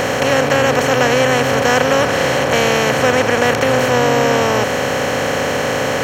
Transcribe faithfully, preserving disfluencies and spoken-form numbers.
Iba a entrar a pasarla bien, a disfrutarlo. Eh, fue mi primer triunfo